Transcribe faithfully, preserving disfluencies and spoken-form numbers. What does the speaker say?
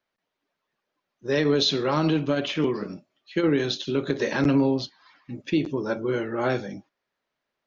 They were surrounded by children, curious to look at the animals and people that were arriving.